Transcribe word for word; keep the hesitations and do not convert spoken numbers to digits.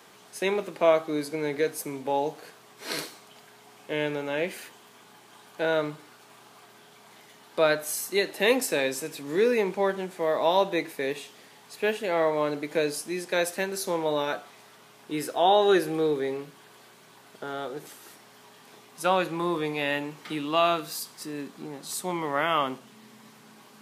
Same with the Pacu, he's going to get some bulk. And the knife. Um, but, yeah, tank size. It's really important for all big fish, especially Arowana, because these guys tend to swim a lot. He's always moving. Uh, he's always moving, and he loves to, you know, swim around.